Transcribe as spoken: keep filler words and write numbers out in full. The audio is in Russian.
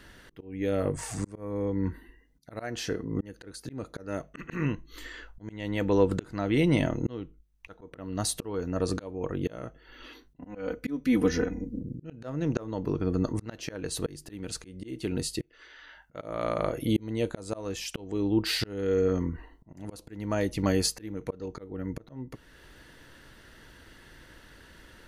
Я в... раньше в некоторых стримах, когда у меня не было вдохновения, ну, такой прям настроя на разговор, я пил пиво же. Давным-давно было, когда в начале своей стримерской деятельности, и мне казалось, что вы лучше воспринимаете мои стримы под алкоголем. Потом